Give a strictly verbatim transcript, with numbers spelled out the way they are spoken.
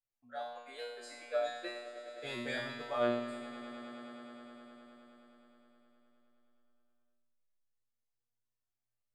Nombramos ella específicamente el pegamento para el uso.